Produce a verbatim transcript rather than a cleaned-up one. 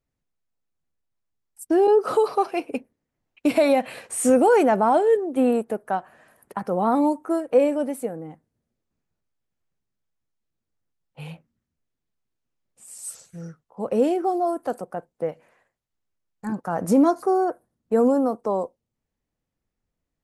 すごい。いやいや、すごいな。バウンディとか、あとワンオク、英語ですよね。え、すごい。英語の歌とかって、なんか字幕読むのと